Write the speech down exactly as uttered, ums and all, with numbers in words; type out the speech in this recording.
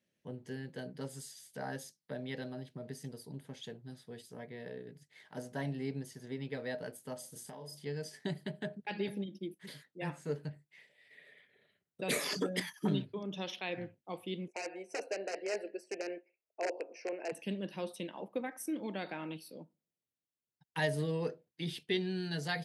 Und äh, dann, das ist, da ist bei mir dann manchmal ein bisschen das Unverständnis, wo ich sage, äh, also dein Leben ist jetzt weniger wert als das des Haustieres. Ja, definitiv. Ja. Also. Das äh, kann ich so unterschreiben, auf jeden Fall. Wie ist das denn bei dir? Also bist du denn auch schon als Kind mit Haustieren aufgewachsen oder gar nicht so? Also ich bin, sage